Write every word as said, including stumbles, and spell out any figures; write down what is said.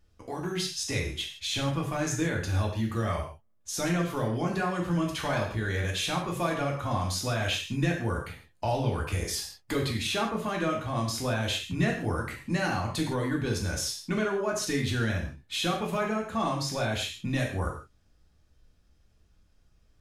Orders, stage. Shopify's there to help you grow. Sign up for a one dollar per month trial period at shopify.com slash network, all lowercase. Go to shopify.com slash network now to grow your business, no matter what stage you're in. Shopify.com slash network.